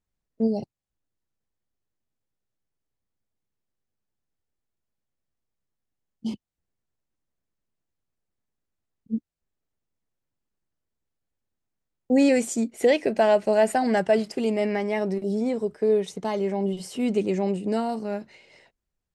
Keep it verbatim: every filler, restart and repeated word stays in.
Ouais. Oui aussi. C'est vrai que par rapport à ça, on n'a pas du tout les mêmes manières de vivre que, je sais pas, les gens du sud et les gens du nord. euh.